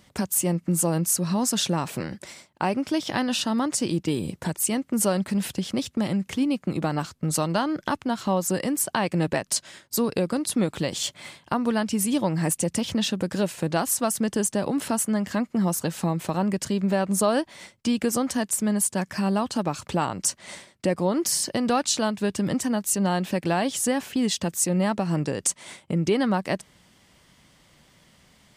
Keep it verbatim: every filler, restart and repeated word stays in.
Patienten sollen zu Hause schlafen. Eigentlich eine charmante Idee. Patienten sollen künftig nicht mehr in Kliniken übernachten, sondern ab nach Hause ins eigene Bett. So irgend möglich. Ambulantisierung heißt der technische Begriff für das, was mittels der umfassenden Krankenhausreform vorangetrieben werden soll, die Gesundheitsminister Karl Lauterbach plant. Der Grund? In Deutschland wird im internationalen Vergleich sehr viel stationär behandelt. In Dänemark etwa